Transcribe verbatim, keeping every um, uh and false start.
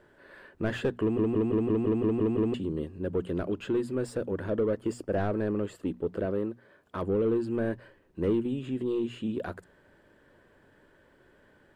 Naše tlumčími, neboť naučili jsme se odhadovati správné množství potravin a volili jsme nejvýživnější a